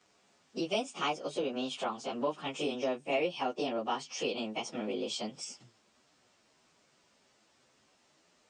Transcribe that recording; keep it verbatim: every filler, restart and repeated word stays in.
Defence ties also remain strong, and both countries enjoy very healthy and robust trade and investment relations.